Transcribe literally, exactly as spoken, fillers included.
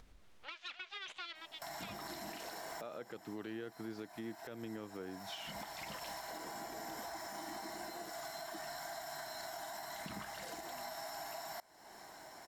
Há a categoria que diz aqui Coming of Age.